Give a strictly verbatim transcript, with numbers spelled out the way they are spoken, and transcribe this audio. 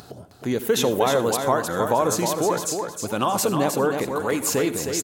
The official wireless partner of Odyssey Sports, with an awesome network and great savings.